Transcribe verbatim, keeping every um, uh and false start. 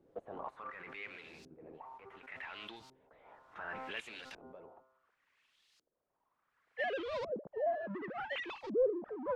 مثلا آثار جانبية من من الحاجات اللي كانت عنده، فلازم نتقبله.